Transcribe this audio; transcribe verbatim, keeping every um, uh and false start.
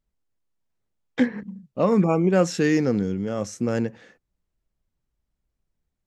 Ama ben biraz şeye inanıyorum ya, aslında hani